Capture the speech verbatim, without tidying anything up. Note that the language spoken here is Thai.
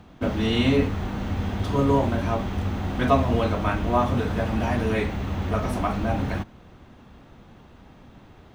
แบบนี้ทั่วโลกนะครับไม่ต้องกังวลกับมันเพราะว่าคนอื่นจะทำได้เลยเราก็สามารถทำได้เหมือนกัน